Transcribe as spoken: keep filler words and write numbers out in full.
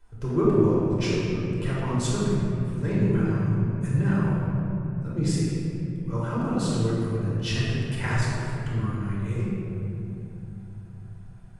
But the Whippoorwill children kept on swimming, for they knew how. And now, let me see. Well, how about a story from an enchanted castle for tomorrow night, eh?